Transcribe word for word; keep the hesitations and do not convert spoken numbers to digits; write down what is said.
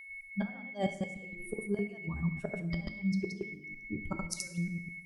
None unless a four-legged one from Dungeons Between, who plots your